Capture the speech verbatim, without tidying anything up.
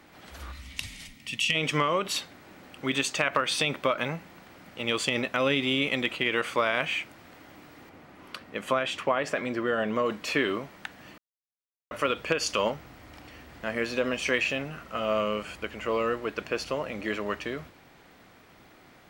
To change modes, we just tap our sync button and you'll see an L E D indicator flash. It flashed twice, that means we are in mode two. For the pistol, now here's a demonstration of the controller with the pistol in Gears of War two.